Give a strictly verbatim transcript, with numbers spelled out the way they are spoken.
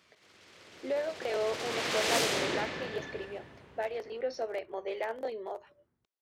Luego creó una escuela de modelaje y escribió varios libros sobre modelando y moda.